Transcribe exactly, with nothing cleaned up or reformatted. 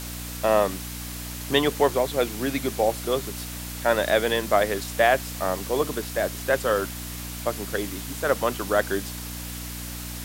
Um, Emmanuel Forbes also has really good ball skills. It's kind of evident by his stats. Um, go look up his stats. His stats are fucking crazy. He set a bunch of records.